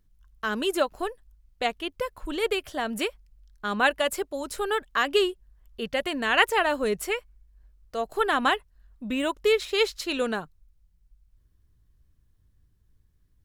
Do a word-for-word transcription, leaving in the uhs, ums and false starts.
আমি যখন প্যাকেটটা খুলে দেখলাম যে আমার কাছে পৌঁছানোর আগেই এটাতে নাড়াচাড়া হয়েছে, তখন আমার বিরক্তির শেষ ছিল না।